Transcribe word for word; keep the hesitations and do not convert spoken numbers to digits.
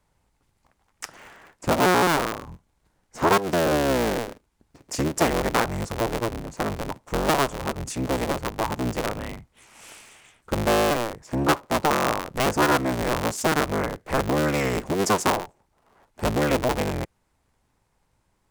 제가 사람들 진짜 요리 많이 해서 먹이거든요. 사람들 막 불러가지고 하든 친구집에서 뭐 하든지 간에. 근데 생각보다 네 사람에서 여섯 사람을 배불리 혼자서 배불리 먹이는